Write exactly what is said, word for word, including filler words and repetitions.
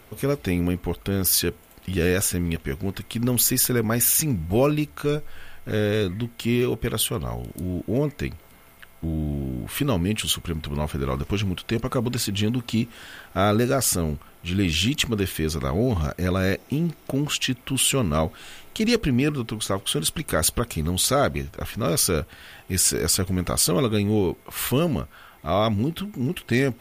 Porque ela tem uma importância, e essa é a minha pergunta, que não sei se ela é mais simbólica é, do que operacional. O, ontem, o, finalmente o Supremo Tribunal Federal, depois de muito tempo, acabou decidindo que a alegação de legítima defesa da honra, ela é inconstitucional. Queria primeiro, doutor Gustavo, que o senhor explicasse para quem não sabe, afinal essa, essa, essa argumentação ela ganhou fama há muito, muito tempo.